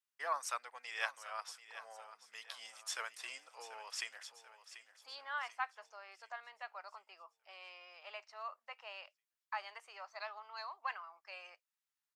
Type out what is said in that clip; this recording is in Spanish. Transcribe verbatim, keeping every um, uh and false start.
ir avanzando con ideas nuevas como Mickey diecisiete o Sinner. Sí, no, exacto, estoy totalmente de acuerdo contigo. Eh, el hecho de que hayan decidido hacer algo nuevo, bueno, aunque